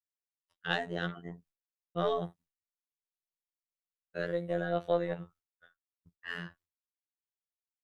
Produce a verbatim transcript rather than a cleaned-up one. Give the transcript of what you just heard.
عادي يا عم. اه، الرجالة فاضية.